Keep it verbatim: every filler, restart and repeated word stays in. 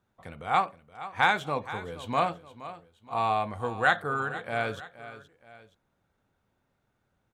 about has no charisma. Um, her record as